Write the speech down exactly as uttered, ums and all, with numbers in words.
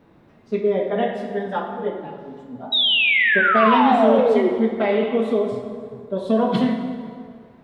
ठीक है, correct sequence आपको देखना है इसमें। तो पहले में सोरोप्सिन, फिर पैलिकोसोर्स। तो सोरोप्सिन